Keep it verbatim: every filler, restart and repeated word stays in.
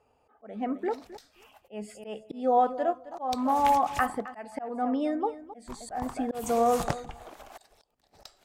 por ejemplo, este, y otro, cómo aceptarse a uno mismo. Esos han sido dos